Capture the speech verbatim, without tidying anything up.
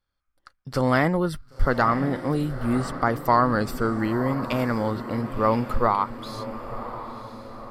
The land was predominantly used by farmers for rearing animals and growing crops.